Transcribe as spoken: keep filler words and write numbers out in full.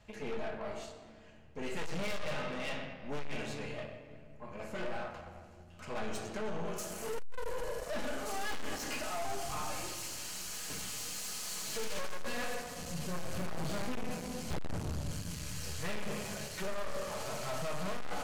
Fíjate que guays. But if it's here down there, we're going to see it. I'm going to fill it out. Close the doors. Let's go, buddy. Let's go.